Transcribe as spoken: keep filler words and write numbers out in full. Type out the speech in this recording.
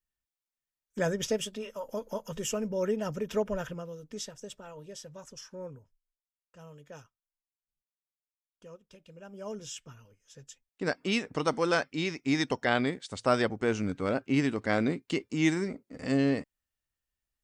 Δηλαδή πιστεύεις ότι, ο, ο, ότι η Sony μπορεί να βρει τρόπο να χρηματοδοτήσει αυτές τις παραγωγές σε βάθος χρόνου, κανονικά. Και, και, και μιλάμε για όλες τις παραγωγές, έτσι. Κοίτα, ήδη, πρώτα απ' όλα ήδη, ήδη το κάνει, στα στάδια που παίζουν τώρα, ήδη το κάνει και ήδη ε,